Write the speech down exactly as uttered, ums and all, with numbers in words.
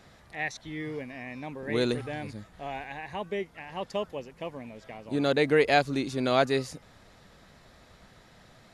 Ask You and, and number eight Willie. for them. Uh, how big, how tough was it covering those guys? You know, they're great athletes. You know, I just